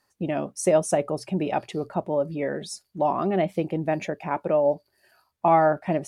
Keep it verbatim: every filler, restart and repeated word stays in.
you know, sales cycles can be up to a couple of years long. And I think in venture capital, our kind of